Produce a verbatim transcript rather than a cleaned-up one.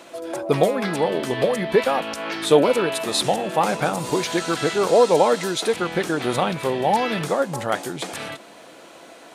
The more you roll, the more you pick up. So whether it's the small five pound push sticker picker or the larger sticker picker designed for lawn and garden tractors,